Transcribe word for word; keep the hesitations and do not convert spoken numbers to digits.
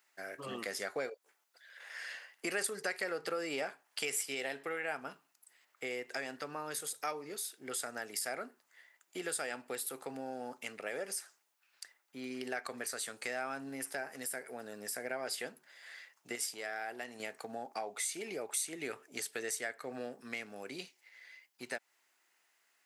con el que hacía juego. Y resulta que al otro día, que si era el programa, eh, habían tomado esos audios, los analizaron y los habían puesto como en reversa. Y la conversación que daban en esta, en esta, bueno, en esta grabación decía la niña como auxilio, auxilio, y después decía como me morí. Y también